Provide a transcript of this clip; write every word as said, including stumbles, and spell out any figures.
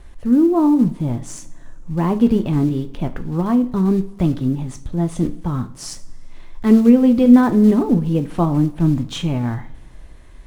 Through all this, Raggedy Andy kept right on thinking his pleasant thoughts, and really did not know he had fallen from the chair.